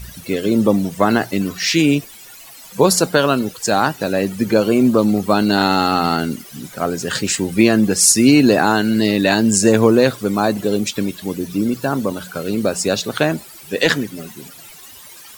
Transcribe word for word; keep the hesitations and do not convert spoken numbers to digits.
אתגרים במובן האנושי, בוא ספר לנו קצת על האתגרים במובן ה... נקרא לזה חישובי הנדסי, לאן, לאן זה הולך ומה האתגרים שאתם מתמודדים איתם במחקרים, בעשייה שלכם, ואיך מתמודדים.